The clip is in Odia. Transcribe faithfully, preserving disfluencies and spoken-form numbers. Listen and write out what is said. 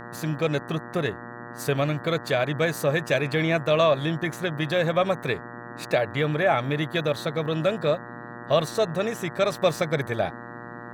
ସିଂଙ୍କ ନେତୃତ୍ୱରେ ସେମାନଙ୍କର ଚାରି ବାଇ ଶହେ ଚାରି ଜଣିଆ ଦଳ ଅଲିମ୍ପିକ୍ସରେ ବିଜୟ ହେବା ମାତ୍ରେ ଷ୍ଟାଡିୟମରେ ଆମେରିକୀୟ ଦର୍ଶକବୃନ୍ଦଙ୍କ ହର୍ଷଧ୍ୱନି ଶିଖର ସ୍ପର୍ଶ କରିଥିଲା।